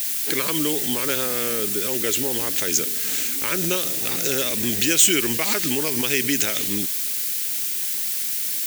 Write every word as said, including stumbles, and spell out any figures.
كنعملوا معناها انجاجمون مع فايزر. عندنا بيان سور من بعد المنظمه هي بيدها